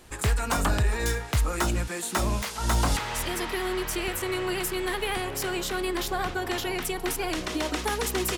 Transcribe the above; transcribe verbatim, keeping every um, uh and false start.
Где-то на заре споешь мне песню. Все закрылыми птицами мысли навек. Все еще не нашла, покажи в теплый свет. Я пыталась найти